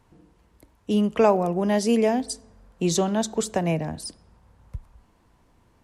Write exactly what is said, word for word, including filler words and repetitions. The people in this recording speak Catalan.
Inclou algunes illes i zones costaneres.